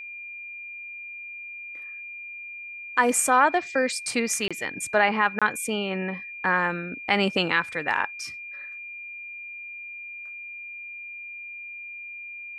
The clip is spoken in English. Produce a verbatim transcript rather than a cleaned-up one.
I saw the first two seasons, but I have not seen um, anything after that.